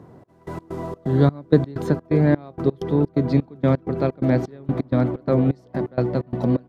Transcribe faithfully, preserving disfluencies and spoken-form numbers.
यहाँ पे देख सकते हैं आप दोस्तों कि जिनको जांच पड़ताल का मैसेज है उनकी जांच पड़ताल उन्नीस अप्रैल तक मुकम्मल